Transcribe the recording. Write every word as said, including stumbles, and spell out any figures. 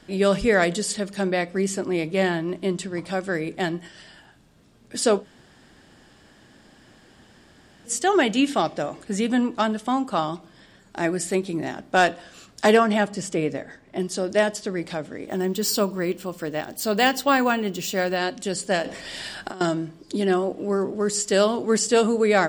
You'll hear I just have come back recently again into recovery. And so it's still my default, though, because even on the phone call, I was thinking that. But I don't have to stay there. And so that's the recovery. And I'm just so grateful for that. So that's why I wanted to share that, just that, um, you know, we're we're still we're still who we are.